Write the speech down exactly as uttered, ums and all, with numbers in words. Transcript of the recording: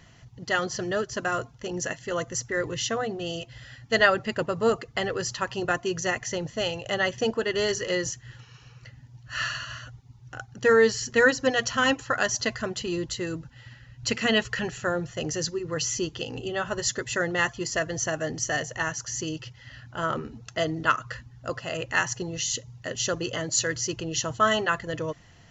down some notes about things I feel like the Spirit was showing me, then I would pick up a book and it was talking about the exact same thing. And I think what it is is there is there has been a time for us to come to YouTube to kind of confirm things as we were seeking. You know how the scripture in Matthew seven seven says, ask, seek, um, and knock. Okay, ask and you sh shall be answered, seek and you shall find, knock on the door.